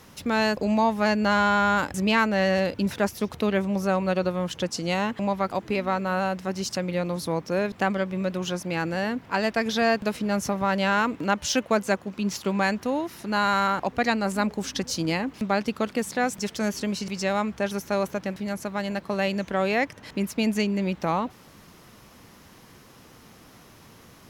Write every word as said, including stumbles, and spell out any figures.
Mieliśmy umowę na zmianę infrastruktury w Muzeum Narodowym w Szczecinie. Umowa opiewa na dwadzieścia milionów złotych. Tam robimy duże zmiany, ale także dofinansowania, na przykład zakup instrumentów na Opera na Zamku w Szczecinie. Baltic Orchestra, dziewczyny, z którymi się widziałam, też dostały ostatnio finansowanie na kolejny projekt, więc między innymi to.